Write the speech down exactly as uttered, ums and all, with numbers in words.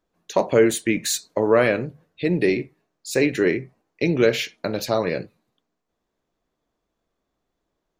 Topo speaks Oraon, Hindi, Sadri, English and Italian.